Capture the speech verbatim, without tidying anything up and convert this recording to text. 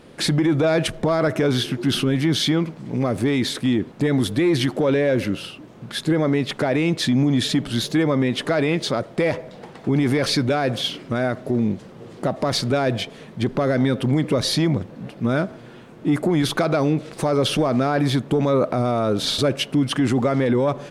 Flexibilidade para que as instituições de ensino, uma vez que temos desde colégios extremamente carentes e municípios extremamente carentes, até universidades, né, com capacidade de pagamento muito acima, né, e com isso cada um faz a sua análise e toma as atitudes que julgar melhor.